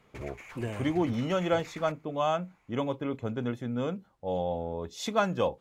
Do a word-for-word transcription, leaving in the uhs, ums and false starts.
네. 그리고 이 년이라는 시간 동안 이런 것들을 견뎌낼 수 있는 어, 시간적